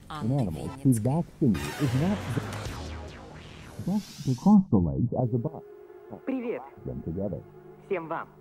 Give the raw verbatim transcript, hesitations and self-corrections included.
An animal whose back sinew is not best to cross the legs as a butt. Привет. Them together. Всем вам.